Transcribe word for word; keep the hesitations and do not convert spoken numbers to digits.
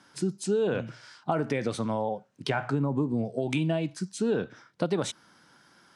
つつ、うん、ある程度その逆の部分を補いつつ、例えば